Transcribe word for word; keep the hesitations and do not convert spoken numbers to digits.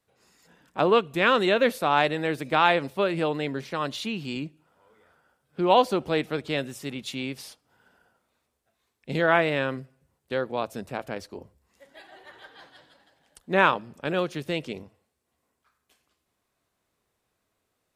I look down the other side, and there's a guy in Foothill named Rashawn Sheehy, who also played for the Kansas City Chiefs. And here I am, Derek Watson, Taft High School. Now, I know what you're thinking.